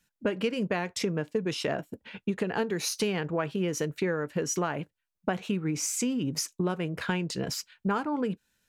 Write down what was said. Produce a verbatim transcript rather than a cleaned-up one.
But getting back to Mephibosheth, you can understand why he is in fear of his life, but he receives loving kindness, not only